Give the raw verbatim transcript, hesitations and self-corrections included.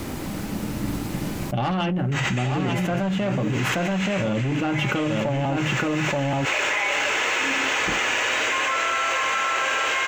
Aa aynen. Ben de istersen şey yapalım. İstersen şey yapalım. Ee, buradan çıkalım, Konyaaltı çıkalım, Konyaaltı.